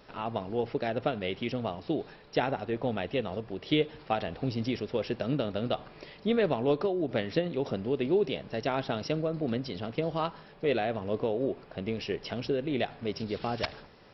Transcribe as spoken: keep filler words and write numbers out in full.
把网络覆盖的范围提升网速，加大对购买电脑的补贴，发展通信技术措施等等等等。因为网络购物本身有很多的优点，再加上相关部门锦上添花，未来网络购物肯定是强势的力量，为经济发展